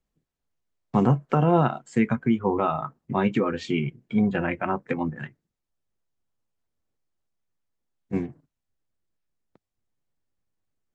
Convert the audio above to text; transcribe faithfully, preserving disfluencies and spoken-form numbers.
まあ、だったら、性格いい方が、まあ、息はあるし、いいんじゃないかなってもんだよね。うん。